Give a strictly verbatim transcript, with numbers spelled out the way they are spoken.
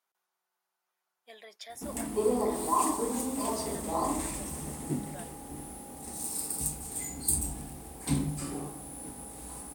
El rechazo a la cultural.